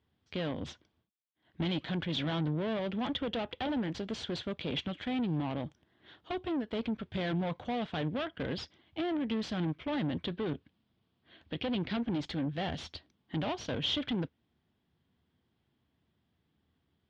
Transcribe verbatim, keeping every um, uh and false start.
skills. Many countries around the world want to adopt elements of the Swiss vocational training model, hoping that they can prepare more qualified workers and reduce unemployment to boot. But getting companies to invest, and also shifting the